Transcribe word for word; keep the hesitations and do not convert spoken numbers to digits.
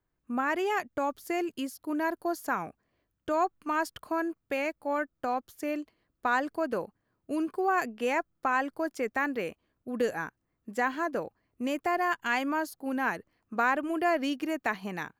ᱢᱟᱨᱮᱭᱟᱜ ᱴᱚᱯᱥᱮᱞ ᱤᱥᱠᱩᱱᱟᱨ ᱠᱚ ᱥᱟᱶ ᱴᱚᱯᱢᱟᱥᱴ ᱠᱷᱚᱱ ᱯᱮ ᱠᱚᱬ ᱴᱚᱯᱥᱮᱞ ᱯᱟᱞ ᱠᱚᱫᱚ ᱩᱱᱠᱩᱣᱟᱜ ᱜᱮᱯᱷ ᱯᱟᱞ ᱠᱚ ᱪᱮᱛᱟᱱ ᱨᱮ ᱩᱰᱟᱹᱜᱼᱟ, ᱡᱟᱦᱟᱸ ᱫᱚ ᱱᱮᱛᱟᱨᱟᱜ ᱟᱭᱢᱟ ᱥᱠᱩᱱᱟᱨ ᱵᱟᱨᱢᱩᱰᱟ ᱨᱤᱜᱽ ᱨᱮ ᱛᱟᱦᱮᱱᱟ ᱾